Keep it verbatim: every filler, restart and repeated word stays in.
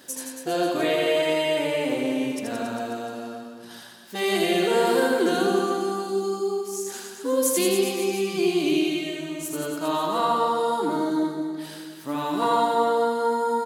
The greater villain loose, who steals the common from